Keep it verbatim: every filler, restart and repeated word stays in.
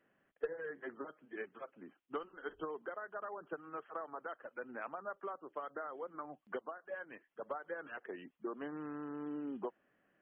Eh, exactly, exactly. Don to gara-gara wancan nasara ma da kaɗan ne, amma na Plateau fa da wannan gaba ɗaya ne, gaba ɗaya ne aka yi domin